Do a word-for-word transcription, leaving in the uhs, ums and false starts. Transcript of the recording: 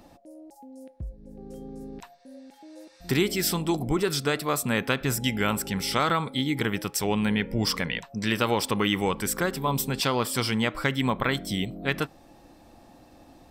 Третий сундук будет ждать вас на этапе с гигантским шаром и гравитационными пушками. Для того, чтобы его отыскать, вам сначала все же необходимо пройти этот